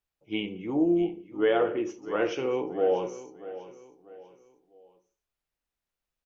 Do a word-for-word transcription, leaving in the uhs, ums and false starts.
He knew where his treasure was.